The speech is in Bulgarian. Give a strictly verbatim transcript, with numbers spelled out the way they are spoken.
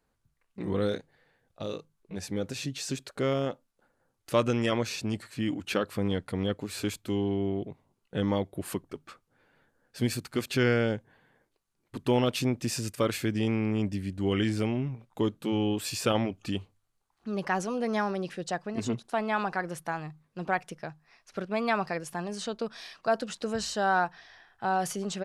Добре. А не смяташ ли, че също така това да нямаш никакви очаквания към някой също е малко fucked up? В смисъл такъв, че по този начин ти се затваряш в един индивидуализъм, който си само ти. Не казвам да нямаме никакви очаквания, защото mm-hmm. това няма как да стане на практика. Според мен няма как да стане, защото когато общуваш а, а, с един човек,